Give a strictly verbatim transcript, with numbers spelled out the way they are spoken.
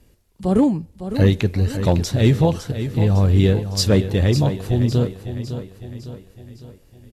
Warum? Warum? Eigentlich ganz einfach. Ich habe hier eine zweite Heimat gefunden.